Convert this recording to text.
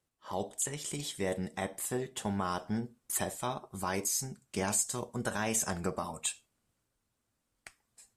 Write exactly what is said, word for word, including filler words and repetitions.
Hauptsächlich werden Äpfel, Tomaten, Pfeffer, Weizen, Gerste und Reis angebaut.